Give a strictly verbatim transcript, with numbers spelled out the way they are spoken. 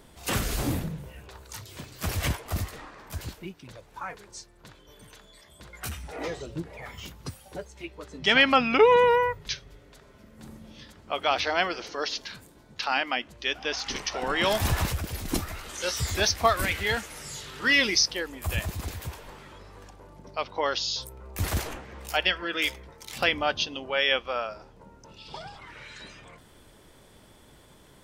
Speaking of pirates, there's a loot cache. Let's take what's in. Give me my loot! Oh gosh, I remember the first time I did this tutorial. This this part right here really scared me today. Of course, I didn't really play much in the way of uh,